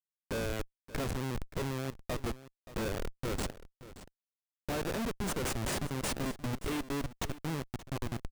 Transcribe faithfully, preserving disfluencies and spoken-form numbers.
covering any public person. By the end of this lesson, students will be able to